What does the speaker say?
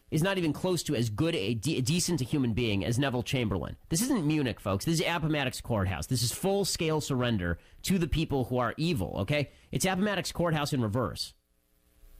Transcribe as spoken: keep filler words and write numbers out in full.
is not even close to as good a de- decent a human being as Neville Chamberlain. This isn't Munich, folks. This is Appomattox Courthouse. This is full-scale surrender to the people who are evil, okay? It's Appomattox Courthouse in reverse.